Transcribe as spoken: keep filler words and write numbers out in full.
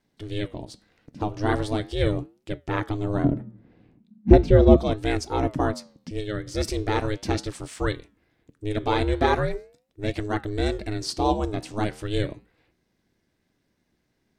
to vehicles to help drivers like you get back on the road. Head to your local Advance Auto Parts to get your existing battery tested for free. Need to buy a new battery? They can recommend and install one that's right for you.